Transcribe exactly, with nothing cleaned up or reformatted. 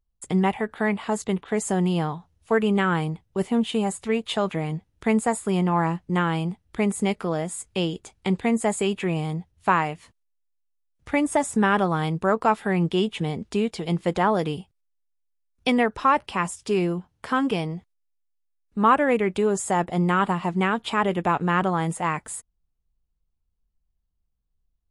and met her current husband Chris O'Neill, forty-nine, with whom she has three children, Princess Leonora, nine, Prince Nicholas, eight, and Princess Adrienne, five. Princess Madeleine broke off her engagement due to infidelity. In their podcast duo, Kungan, moderator duo Seb and Nada have now chatted about Madeleine's ex,